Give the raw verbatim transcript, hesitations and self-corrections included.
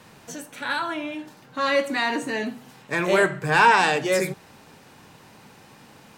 This is Callie. Hi, it's Madison. And, and we're back. Yes.